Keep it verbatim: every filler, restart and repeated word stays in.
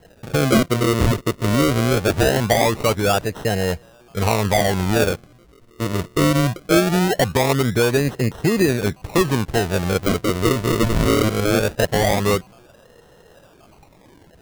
The handball Aquatic Center in Holland, New York. eighty abandoned buildings, including a prison prison.